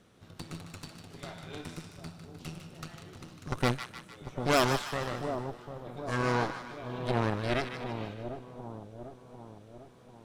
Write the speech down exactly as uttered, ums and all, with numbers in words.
Okay. Well, let's try that. Uh, you want to hit it?